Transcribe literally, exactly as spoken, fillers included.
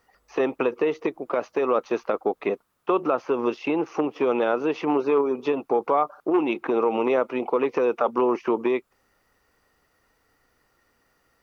se împletește cu castelul acesta cochet. Tot la Săvârșin funcționează și Muzeul Eugen Popa, unic în România prin colecția de tablouri și obiecte